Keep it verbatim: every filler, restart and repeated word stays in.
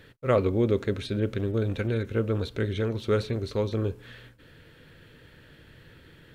rado būdų, kaip užsidirbti pinigų internete, kreipdamas prekės ženklus, verslininkai klausdami